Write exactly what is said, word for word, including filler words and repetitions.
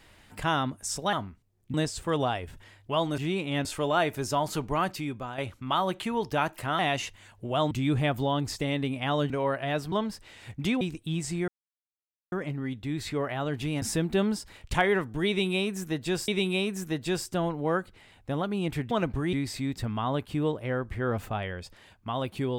com slash Wellness for Life. Wellness and for Life is also brought to you by molecule dot com slash well. Do you have long-standing allergy or asthma? Do you breathe easier and reduce your allergy and symptoms? Tired of breathing aids that just breathing aids that just don't work? Then let me introduce, I want to introduce you to Molecule Air Purifiers. Molecule